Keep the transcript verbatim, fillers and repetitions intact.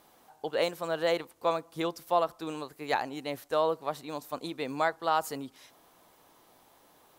Op de een of andere reden kwam ik heel toevallig toen, omdat ik ja, aan iedereen vertelde, was er iemand van eBay Marktplaats en die